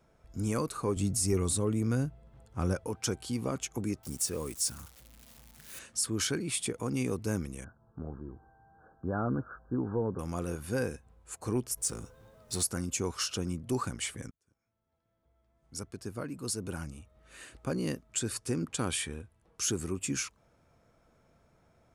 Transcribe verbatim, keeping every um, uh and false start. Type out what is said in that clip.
nie odchodzić z Jerozolimy, ale oczekiwać obietnicy Ojca. Słyszeliście o niej ode mnie, mówił. Jan chrzcił wodą, ale wy wkrótce zostaniecie ochrzczeni Duchem Świętym. Zapytywali go zebrani: Panie, czy w tym czasie przywrócisz